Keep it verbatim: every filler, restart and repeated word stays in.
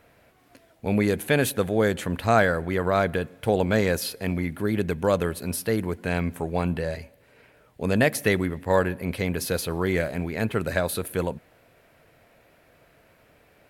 When we had finished the voyage from Tyre, we arrived at Ptolemais, and we greeted the brothers and stayed with them for one day. On the next day we departed and came to Caesarea, and we entered the house of Philip.